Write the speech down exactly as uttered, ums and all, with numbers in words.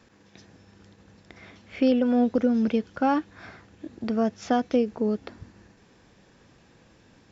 фильм угрюм река двадцатый год